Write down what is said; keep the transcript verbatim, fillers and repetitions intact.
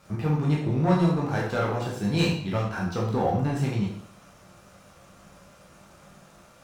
남편분이 공무원연금 가입자라고 하셨으니 이런 단점도 없는 셈이니